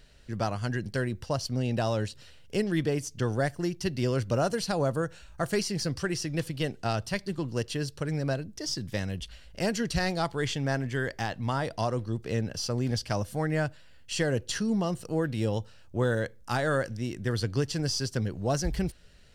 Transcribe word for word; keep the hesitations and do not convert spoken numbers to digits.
about one hundred thirty plus million dollars in rebates directly to dealers, but others, however, are facing some pretty significant uh, technical glitches, putting them at a disadvantage. Andrew Tang, operation manager at My Auto Group in Salinas, California, shared a two-month ordeal where I R, the, there was a glitch in the system. It wasn't confirmed.